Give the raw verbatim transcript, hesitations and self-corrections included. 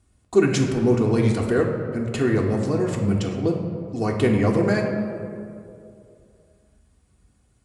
Couldn't you promote a ladies' affair and carry a love letter from a gentleman like any other man?